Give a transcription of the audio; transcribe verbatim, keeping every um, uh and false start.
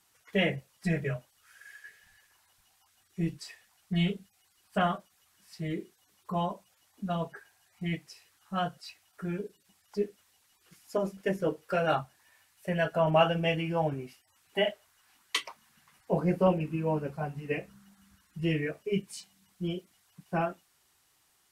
でじゅうびょう。いち、に、さん、よん、ご、ろく、なな、はち、きゅう、じゅう。そしてそこから背中を丸めるようにして、おへそを見るような感じでじゅうびょう。いち、に、さん、